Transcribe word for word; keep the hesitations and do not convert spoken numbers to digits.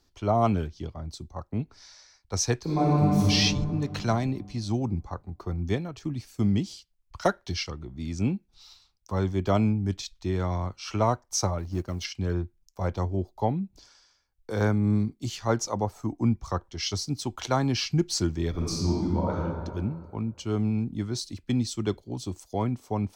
plane, hier reinzupacken. Das hätte man in verschiedene kleine Episoden packen können. Wäre natürlich für mich praktischer gewesen, weil wir dann mit der Schlagzahl hier ganz schnell weiter hochkommen. Ähm, ich halte es aber für unpraktisch. Das sind so kleine Schnipsel, wären es nur überall drin. Und ähm, ihr wisst, ich bin nicht so der große Freund von